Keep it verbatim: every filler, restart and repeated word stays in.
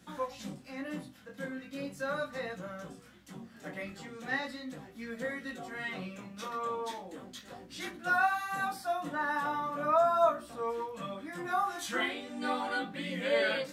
She entered through the gates of heaven. Can't you imagine? You heard the train blow. She blows so loud, oh so low. You know the train gonna be here.